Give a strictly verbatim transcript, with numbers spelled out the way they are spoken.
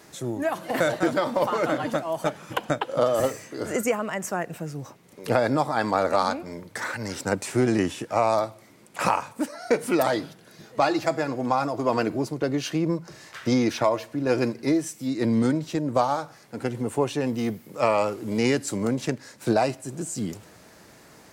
zu. Ja. Genau. Auch. Sie haben einen zweiten Versuch. Äh, noch einmal raten. Mhm. Kann ich natürlich. Äh, ha, vielleicht. Weil ich habe ja einen Roman auch über meine Großmutter geschrieben, die Schauspielerin ist, die in München war. Dann könnte ich mir vorstellen, die äh, Nähe zu München, vielleicht sind es Sie.